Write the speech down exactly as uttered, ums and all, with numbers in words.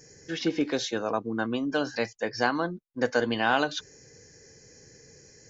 La justificació de l'abonament dels drets d'examen determinarà l'exclusió.